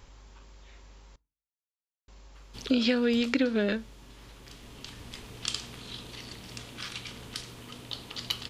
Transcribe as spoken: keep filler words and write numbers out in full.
Я выигрываю.